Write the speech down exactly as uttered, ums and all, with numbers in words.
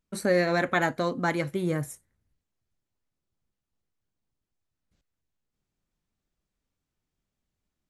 se debe haber para to- varios días.